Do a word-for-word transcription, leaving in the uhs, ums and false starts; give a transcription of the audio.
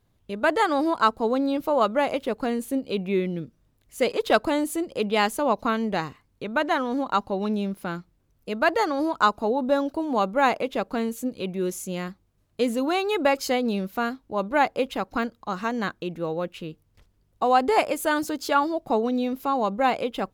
Yɛbɛda no ho akɔwɔ nyimfa wɔ bere a etwa kwansin aduonum. Sɛ etwa kwansin aduasa wɔ kwan do a, yɛbɛda no ho akɔwɔ nyimfa. Yɛbɛda no ho akɔwɔ benkum wɔ bere a etwa kwansin aduosia. Edzi w'enyi bɛkyerɛ nyimfa wɔ bere a etwa kwan ɔha na aduɔwɔtwe. Ɔwɔ dɛ esan so kyea wo ho kɔ wo nyimfa wɔ bere a etwa